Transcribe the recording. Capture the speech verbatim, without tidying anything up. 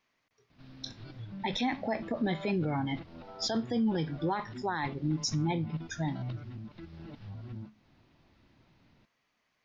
I can't quite put my finger on it. Something like Black Flag meets Meg Trend.